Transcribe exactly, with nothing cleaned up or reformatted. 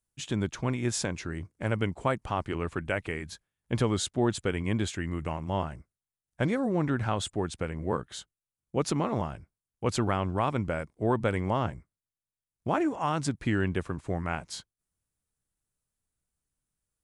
in the twentieth century and have been quite popular for decades until the sports betting industry moved online. Have you ever wondered how sports betting works? What's a moneyline? What's a round-robin bet or a betting line? Why do odds appear in different formats?